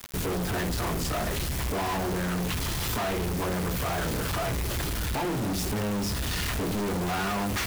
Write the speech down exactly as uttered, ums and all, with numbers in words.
full tanks on site while they're fighting whatever fire they're fighting. All of these things that we allow